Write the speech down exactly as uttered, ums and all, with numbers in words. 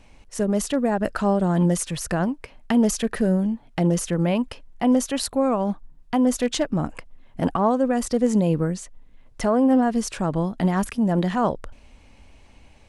So Mister Rabbit called on Mister Skunk, and Mister Coon, and Mister Mink, and Mister Squirrel, and Mister Chipmunk, and all the rest of his neighbors, telling them of his trouble and asking them to help.